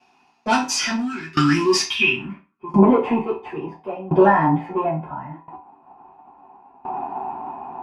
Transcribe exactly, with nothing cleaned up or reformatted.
But Hammurabi was king. His military victories gained land for the empire.